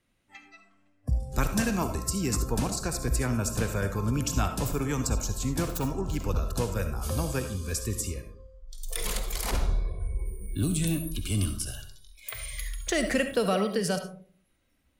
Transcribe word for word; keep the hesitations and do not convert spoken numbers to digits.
Partnerem audycji jest Pomorska Specjalna Strefa Ekonomiczna, oferująca przedsiębiorcom ulgi podatkowe na nowe inwestycje. Ludzie i pieniądze. Czy kryptowaluty za...